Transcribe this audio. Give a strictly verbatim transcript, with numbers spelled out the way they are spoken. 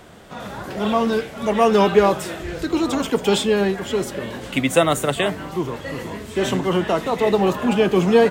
Normalny, normalny obiad, tylko że troszkę wcześniej i to wszystko. Kibice na stracie? Dużo, dużo. W pierwszym okrążeniu tak, no to wiadomo, że spóźnienie to już mniej,